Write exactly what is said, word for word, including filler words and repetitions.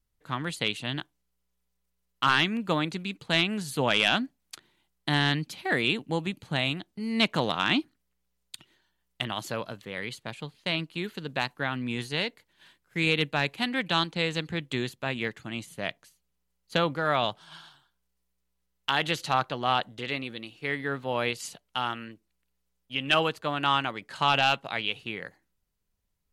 conversation. I'm going to be playing Zoya, and Terry will be playing Nikolai. And also a very special thank you for the background music created by Kendra Dantes and produced by Year twenty-six. So, girl, I just talked a lot, didn't even hear your voice. Um, you know what's going on? Are we caught up? Are you here?